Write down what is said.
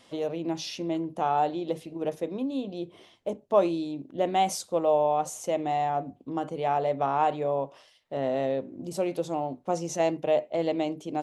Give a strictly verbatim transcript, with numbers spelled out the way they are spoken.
rinascimentali, le figure femminili e poi le mescolo assieme a materiale vario, ehm, di solito sono quasi sempre elementi